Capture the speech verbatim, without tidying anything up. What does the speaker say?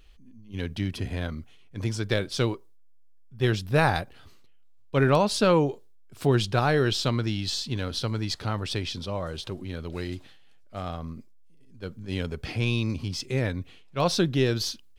you know, do to him and things like that. So there's that, but it also, for as dire as some of these, you know, some of these conversations are as to, you know, the way, um, the, you know, the pain he's in, it also gives,